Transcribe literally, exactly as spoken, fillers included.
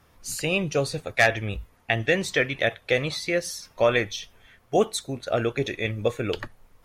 Saint Joseph Academy and then studied at Canisius College; both schools are located in Buffalo.